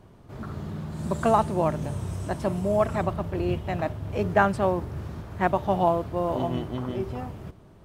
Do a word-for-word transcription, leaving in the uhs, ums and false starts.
beklat worden. Dat ze moord hebben gepleegd en dat ik dan zou hebben geholpen om, mm-hmm. weet je.